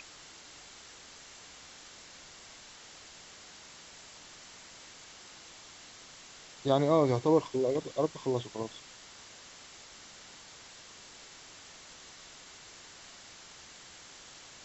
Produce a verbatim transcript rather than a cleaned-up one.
يعني اه يعتبر خل- قربت قربت اخلصه خلاص.